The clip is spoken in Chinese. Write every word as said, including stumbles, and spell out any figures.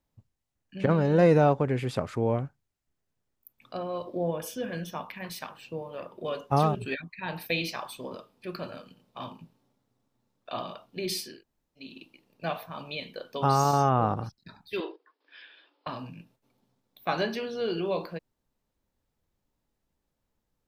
人文类嗯，的或者是小说呃，我是很少看小说的，我啊？就主要看非小说的，就可能嗯呃历史里那方面的都是都啊，就嗯，反正就是如果可以